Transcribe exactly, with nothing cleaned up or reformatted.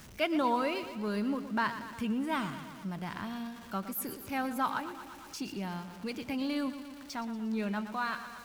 kết nối với một bạn thính giả mà đã có cái sự theo dõi chị uh, Nguyễn Thị Thanh Lưu trong nhiều năm qua.